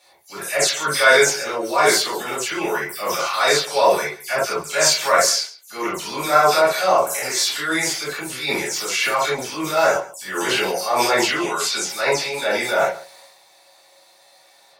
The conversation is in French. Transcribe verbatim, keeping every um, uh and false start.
with expert guidance and a wide assortment of jewelry of the highest quality at the best price. Go to Blue Nile dot com and experience the convenience of shopping Blue Nile, the original online jeweler since nineteen ninety-nine.